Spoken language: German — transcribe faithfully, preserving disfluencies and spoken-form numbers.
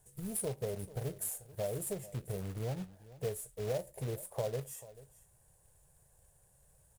Isabel-Brix-Reisestipendium des Radcliffe College